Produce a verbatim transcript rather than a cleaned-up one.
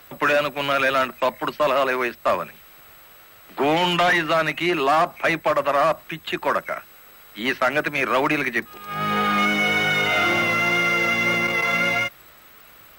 అప్పుడే అనుకున్నాను ఇలాంటి తప్పుడు సలహాలు ఏవో ఇస్తావని. గూండాయిజానికి లా భయపడదరా పిచ్చి కొడక. ఈ సంగతి మీ రౌడీలకి చెప్పు.